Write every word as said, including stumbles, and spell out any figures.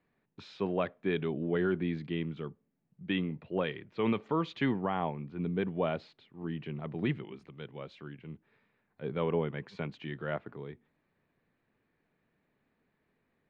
selected where these games are being played. So in the first two rounds in the Midwest region, I believe it was the Midwest region, that would only make sense geographically.